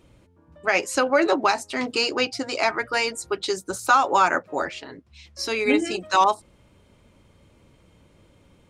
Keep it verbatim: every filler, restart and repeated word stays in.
Right. So we're the western gateway to the Everglades, which is the saltwater portion. So you're going to mm-hmm. see dolphins.